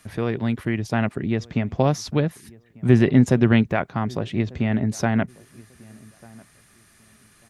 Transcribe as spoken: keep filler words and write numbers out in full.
affiliate link for you to sign up for E S P N Plus with. Visit inside the rink dot com slash E S P N and sign up